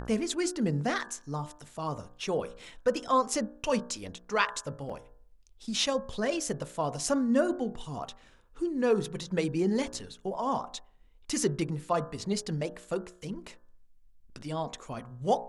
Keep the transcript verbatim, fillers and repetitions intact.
"There is wisdom in that," laughed the father, joy. But the aunt said, "Doity, and drat the boy." "He shall play," said the father, "some noble part. Who knows but it may be in letters or art? 'Tis a dignified business to make folk think." But the aunt cried, "What